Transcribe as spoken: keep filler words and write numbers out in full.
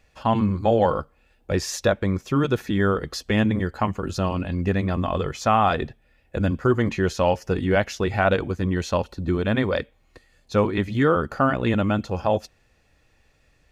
hum more by stepping through the fear, expanding your comfort zone, and getting on the other side, and then proving to yourself that you actually had it within yourself to do it anyway. So if you're currently in a mental health